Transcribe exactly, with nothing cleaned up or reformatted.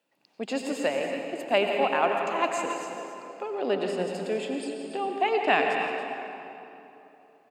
which is to say, it's paid for out of taxes. But religious institutions don't pay taxes.